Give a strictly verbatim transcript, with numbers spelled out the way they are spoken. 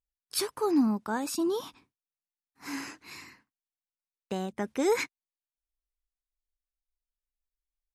チョコのお返しに提督。